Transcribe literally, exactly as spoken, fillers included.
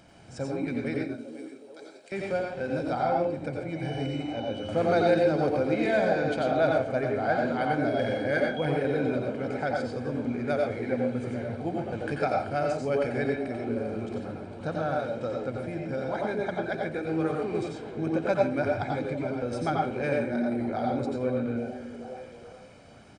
سويا بين كيف نتعاون لتنفيذ هذه الأجندة. فما لجنة وطنية إن شاء الله في القريب العاجل أعلنا بها الآن، وهي لجنة بطبيعة الحال ستضم بالإضافة إلى ممثلي الحكومة القطاع الخاص وكذلك المجتمع. تم تنفيذ، واحنا نحب نأكد أن تونس متقدمة. احنا كما سمعتوا الآن يعني على مستوى